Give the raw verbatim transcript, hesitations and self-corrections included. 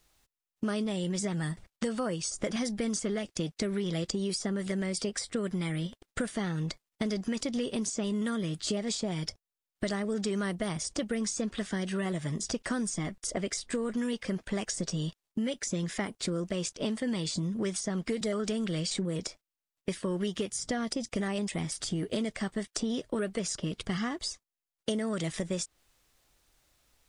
My name is Emma, the voice that has been selected to relay to you some of the most extraordinary, profound, and admittedly insane knowledge ever shared. But I will do my best to bring simplified relevance to concepts of extraordinary complexity, mixing factual-based information with some good old English wit. Before we get started, can I interest you in a cup of tea or a biscuit perhaps? In order for this